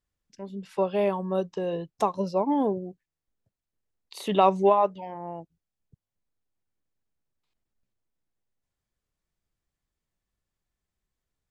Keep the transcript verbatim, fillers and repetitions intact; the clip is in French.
dans une forêt en mode euh, Tarzan ou tu la vois dans...